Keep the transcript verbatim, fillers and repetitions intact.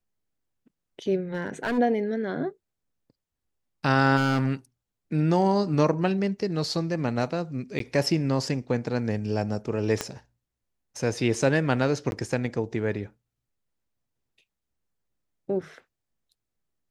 ¿Qué más? ¿Andan en manada? Am, no, normalmente no son de manada, n- eh, casi no se encuentran en la naturaleza. O sea, si están en manada es porque están en cautiverio. Uf.